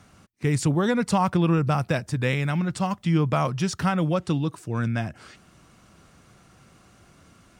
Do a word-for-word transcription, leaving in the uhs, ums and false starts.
Okay, so we're going to talk a little bit about that today, and I'm going to talk to you about just kind of what to look for in that.